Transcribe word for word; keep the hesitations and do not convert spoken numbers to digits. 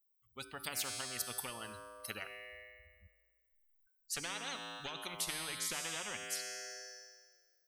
with Professor Hermes McQuillan today. Sonata, welcome to Excited Utterance.